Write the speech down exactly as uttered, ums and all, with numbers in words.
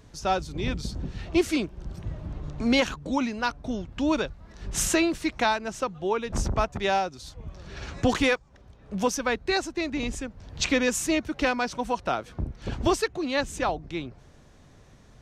Estados Unidos. Enfim, mergulhe na cultura sem ficar nessa bolha de expatriados. Porque você vai ter essa tendência de querer sempre o que é mais confortável. Você conhece alguém